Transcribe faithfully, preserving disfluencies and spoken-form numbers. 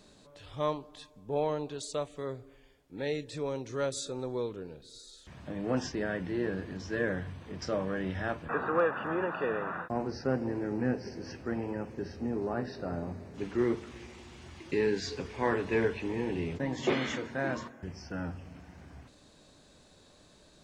Humped, born to suffer, made to undress in the wilderness. I mean, once the idea is there, it's already happened. It's a way of communicating. All of a sudden, in their midst is springing up this new lifestyle. The group is a part of their community. Things change so fast. It's, uh...